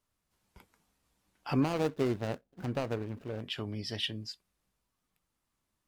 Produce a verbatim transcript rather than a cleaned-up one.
Amara Beaver and other influential musicians.